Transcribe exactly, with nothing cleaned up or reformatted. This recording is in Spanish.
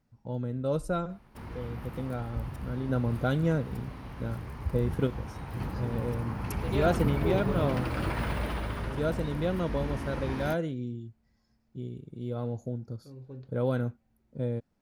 o Mendoza, que, que tenga una linda montaña y nada, que disfrutes. Eh, si vas en invierno, si vas en invierno podemos arreglar y, y, y vamos juntos. juntos. Pero bueno, eh,